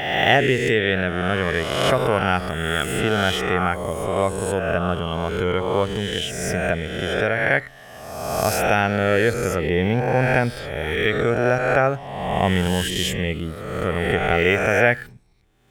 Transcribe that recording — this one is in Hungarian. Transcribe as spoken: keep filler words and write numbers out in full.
er bé té vé nevű nagyon régi csatornát, amivel filmes témákkal foglalkozott, de nagyon amatőrök voltunk, és szinte még kisgyerekek. Aztán jött ez a gaming content végkörülettel, amin most is még így tulajdonképpen létezek.